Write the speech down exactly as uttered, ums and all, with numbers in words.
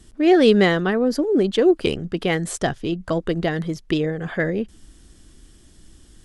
"Really, ma'am, I was only joking," began Stuffy, gulping down his beer in a hurry.